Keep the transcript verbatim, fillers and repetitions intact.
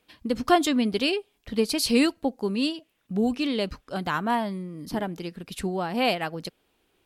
근데 북한 주민들이 도대체 제육볶음이 뭐길래 북, 남한 사람들이 그렇게 좋아해? 라고 이제